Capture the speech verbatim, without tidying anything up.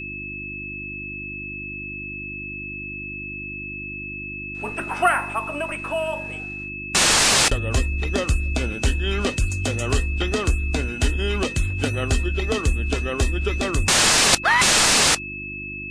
What the crap? How come nobody called me?